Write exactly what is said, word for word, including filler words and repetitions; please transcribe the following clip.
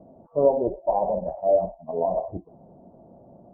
horrible problem to have, and a lot of people